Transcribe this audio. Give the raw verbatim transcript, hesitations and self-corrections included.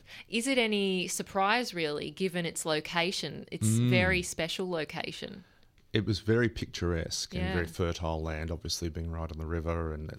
Is it any surprise, really, given its location? It's mm. very special location. It was very picturesque yeah. and very fertile land, obviously being right on the river, and